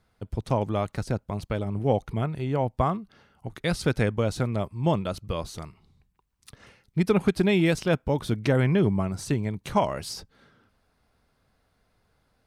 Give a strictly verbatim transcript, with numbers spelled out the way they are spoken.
portabla kassettbandspelaren Walkman i Japan och S V T börjar sända Måndagsbörsen. nittonhundrasjuttionio släpper också Gary Numan singeln Cars.